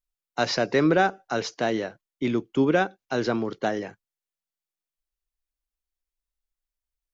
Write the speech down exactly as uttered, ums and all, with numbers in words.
El setembre els talla i l'octubre els amortalla.